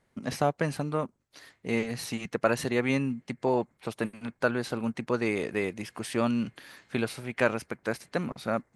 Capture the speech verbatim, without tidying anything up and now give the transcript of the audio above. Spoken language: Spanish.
Estaba pensando eh, si te parecería bien, tipo, sostener tal vez algún tipo de, de discusión filosófica respecto a este tema. O sea,